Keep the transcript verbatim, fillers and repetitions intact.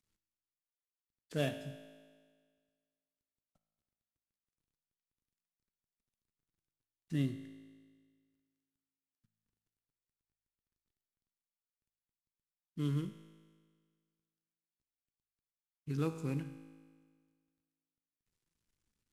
Certo. Sim. Uhum. Que loucura.